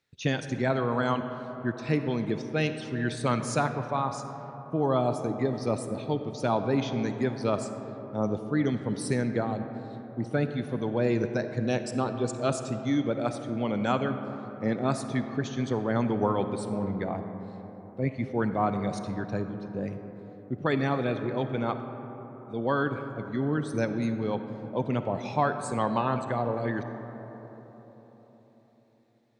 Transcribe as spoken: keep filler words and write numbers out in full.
a chance to gather around your table and give thanks for your Son's sacrifice for us, that gives us the hope of salvation, that gives us uh, the freedom from sin, God. We thank you for the way that that connects not just us to you, but us to one another and us to Christians around the world this morning, God. Thank you for inviting us to your table today. We pray now that as we open up the word of yours, that we will open up our hearts and our minds, God, allow your